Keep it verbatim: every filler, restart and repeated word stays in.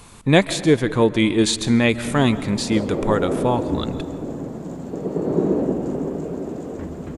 Next difficulty is to make Frank conceive the part of Falkland.